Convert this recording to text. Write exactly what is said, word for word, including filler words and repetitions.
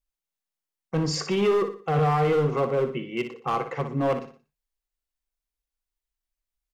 Yn sgil yr Ail Ryfel Byd a'r cyfnod